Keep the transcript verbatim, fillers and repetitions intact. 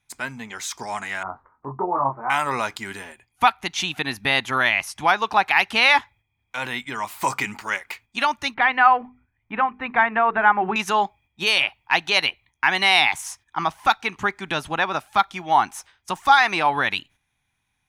spending your scrawny ass, or going off the handle like you did. Fuck the chief and his badger ass. Do I look like I care? Eddie, you're a fucking prick. You don't think I know? You don't think I know that I'm a weasel? Yeah, I get it. I'm an ass. I'm a fucking prick who does whatever the fuck he wants. So fire me already.